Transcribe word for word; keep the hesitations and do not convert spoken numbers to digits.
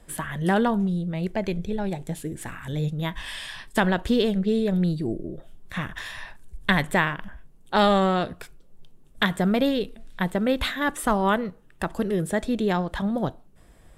สารแล้วเรามีไหมประเด็นที่เราอยากจะสื่อสารอะไรอย่างเงี้ยสำหรับพี่เองพี่ยังมีอยู่ค่ะอาจจะเอ่ออาจจะไม่ได้อาจจะไม่ทาบซ้อนกับคนอื่นซะทีเดียวทั้งหมด